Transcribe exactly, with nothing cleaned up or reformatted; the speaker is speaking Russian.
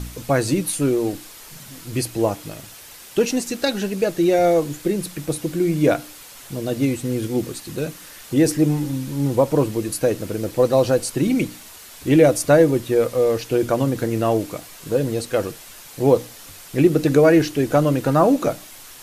позицию бесплатную. В точности так же, ребята, я, в принципе, поступлю и я. Но, надеюсь, не из глупости, да? Если вопрос будет стоять, например, продолжать стримить или отстаивать, что экономика не наука, да, и мне скажут, вот, либо ты говоришь, что экономика наука,